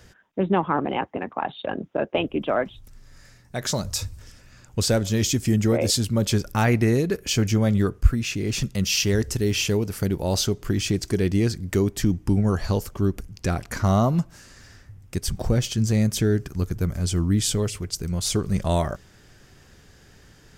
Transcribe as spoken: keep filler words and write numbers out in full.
there's no harm in asking a question. So thank you, George. Excellent. Well, Savage Nation, if you enjoyed Great. this as much as I did, show Joanne your appreciation, and share today's show with a friend who also appreciates good ideas, go to boomer health group dot com. Get some questions answered. Look at them as a resource, which they most certainly are.